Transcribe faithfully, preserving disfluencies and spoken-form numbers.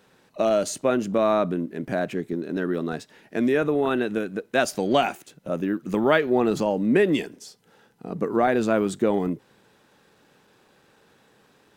Uh, SpongeBob and, and Patrick, and, and they're real nice. And the other one, the, the, that's the left. Uh, the the right one is all Minions. Uh, but right as I was going